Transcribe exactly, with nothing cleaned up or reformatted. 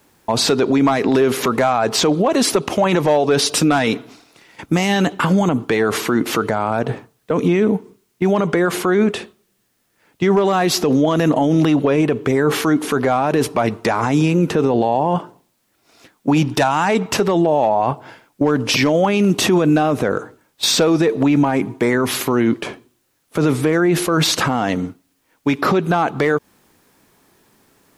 so that we might live for God. So what is the point of all this tonight? Man, I want to bear fruit for God. Don't you? You want to bear fruit? Do you realize the one and only way to bear fruit for God is by dying to the law? We died to the law, we're joined to another so that we might bear fruit. For the very first time, we could not bear